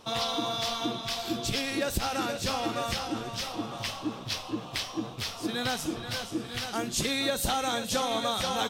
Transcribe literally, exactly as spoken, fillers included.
چیه سران جانم سینه نزد چیه سران جانم